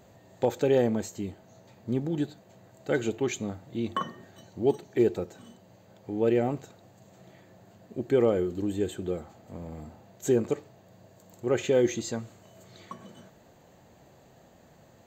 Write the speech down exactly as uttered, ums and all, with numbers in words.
повторяемости не будет. Также точно и вот этот вариант. Упираю, друзья, сюда центр вращающийся.